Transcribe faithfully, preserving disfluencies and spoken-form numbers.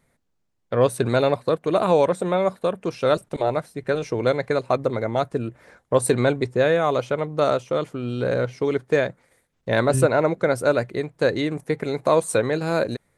راس المال انا اخترته، لا هو راس المال انا اخترته، اشتغلت مع نفسي كذا شغلانه كده لحد ما جمعت ال- راس المال بتاعي علشان ابدا اشتغل في ال- الشغل بتاعي. يعني مم. مثلا انا ممكن اسالك انت ايه الفكره اللي انت عاوز تعملها